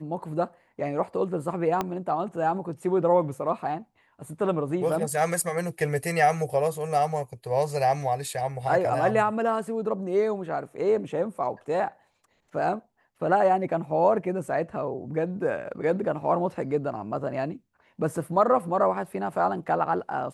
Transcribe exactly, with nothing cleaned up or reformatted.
الموقف ده يعني، رحت قلت لصاحبي ايه يا عم اللي انت عملته ده يا عم، كنت تسيبه يضربك بصراحه يعني، اصل انت اللي مرضيه فاهم. واخلص يا عم، اسمع منه الكلمتين يا عم وخلاص، قول له يا عم انا كنت بهزر يا عم، معلش يا عم وحقك ايوه، عليا قام يا قال لي يا عم. عم لا هسيبه يضربني ايه ومش عارف ايه، مش هينفع وبتاع فاهم. فلا يعني كان حوار كده ساعتها، وبجد بجد كان حوار مضحك جدا عامه يعني. بس في مره في مره واحد فينا فعلا كل علقه